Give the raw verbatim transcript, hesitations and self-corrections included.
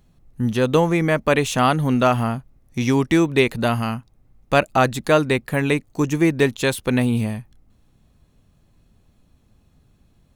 ਜਦੋਂ ਵੀ ਮੈਂ ਪਰੇਸ਼ਾਨ ਹੁੰਦਾ ਹਾਂ, ਯੂਟਿਊਬ ਦੇਖਦਾ ਹਾਂ, ਪਰ ਅੱਜਕੱਲ੍ਹ ਦੇਖਣ ਲਈ ਕੁੱਝ ਵੀ ਦਿਲਚਸਪ ਨਹੀਂ ਹੈ।